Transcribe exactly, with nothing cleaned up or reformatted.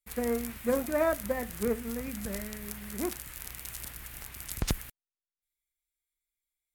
Say, don't you have that grizzly bear?